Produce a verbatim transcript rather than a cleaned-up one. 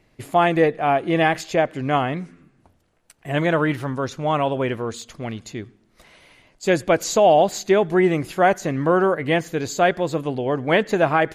We find it uh, in Acts chapter nine, and I'm going to read from verse one all the way to verse twenty-two. It says, "But Saul, still breathing threats and murder against the disciples of the Lord, went to the high